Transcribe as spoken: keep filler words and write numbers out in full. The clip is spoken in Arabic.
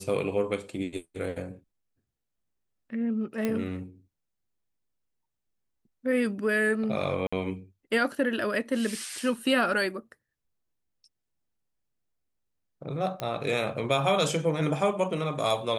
سواء الغربة الكبيرة يعني. أم، ايوه. مم. طيب، و- آم، ايه اكتر الاوقات اللي بتشوف فيها قرايبك؟ لا يعني بحاول اشوفهم، انا بحاول برضو ان انا ابقى افضل